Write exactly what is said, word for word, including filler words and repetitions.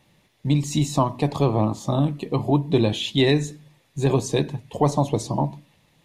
mille six cent quatre-vingt-cinq route de la Chiéze, zéro sept, trois cent soixante